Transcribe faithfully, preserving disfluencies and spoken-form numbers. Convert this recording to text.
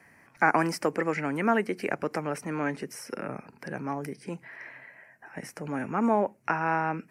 A oni s tou prvou ženou nemali deti a potom vlastne môj otec teda mal deti aj s tou mojou mamou. A